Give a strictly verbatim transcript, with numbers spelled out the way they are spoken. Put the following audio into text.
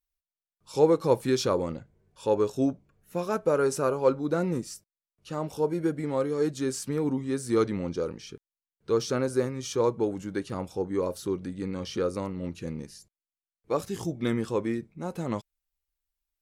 خواب کافی شبانه. خواب خوب فقط برای سرحال بودن نیست. کمخوابی به بیماری‌های جسمی و روحی زیادی منجر میشه. داشتن ذهنی شاد با وجود کمخوابی و افسردگی ناشی از آن ممکن نیست. وقتی خوب نمیخوابید، نه تنها